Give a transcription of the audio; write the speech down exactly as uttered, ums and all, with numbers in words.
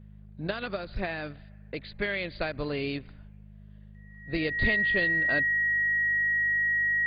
None of us have experienced, I believe, the attention uh,